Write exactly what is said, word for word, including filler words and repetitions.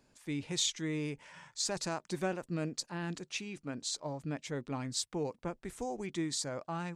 the history, setup, development and achievements of Metro Blind Sport. But before we do so, I